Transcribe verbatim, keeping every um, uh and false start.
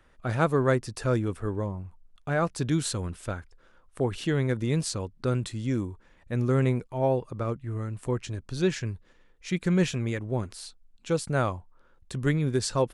I have a right to tell you of her wrong. I ought to do so, in fact, for hearing of the insult done to you and learning all about your unfortunate position, she commissioned me at once, just now, to bring you this help